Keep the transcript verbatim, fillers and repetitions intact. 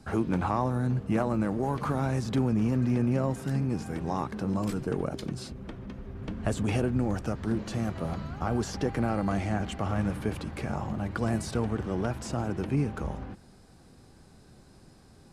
hooting and hollering, yelling their war cries, doing the Indian yell thing as they locked and loaded their weapons. As we headed north up Route Tampa, I was sticking out of my hatch behind the fifty cal, and I glanced over to the left side of the vehicle.